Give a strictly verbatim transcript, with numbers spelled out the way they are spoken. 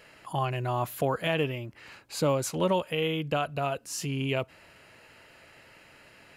on and off for editing. So it's little a dot dot z up.